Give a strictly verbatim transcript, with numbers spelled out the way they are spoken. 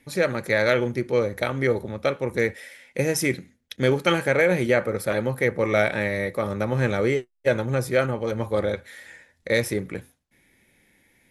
¿cómo se llama? Que haga algún tipo de cambio como tal, porque es decir, me gustan las carreras y ya, pero sabemos que por la, eh, cuando andamos en la vía, andamos en la ciudad, no podemos correr. Es simple.